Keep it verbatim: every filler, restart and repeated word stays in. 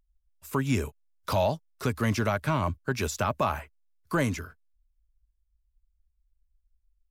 For you. Call, click Grainger dot com, or just stop by. Grainger.